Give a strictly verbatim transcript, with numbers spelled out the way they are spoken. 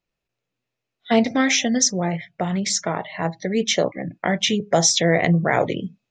Hindmarsh and his wife, Bonnie Scott, have three children: Archie, Buster, and Rowdy.